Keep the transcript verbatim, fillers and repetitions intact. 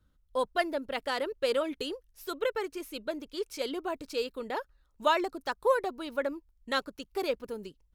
ఒప్పందం ప్రకారం payroll team, శుభ్రపరిచే సిబ్బందికి చెల్లుబాటు చేయకుండా వాళ్లకు తక్కువ డబ్బు ఇవ్వడం నాకు తిక్క రేపుతుంది.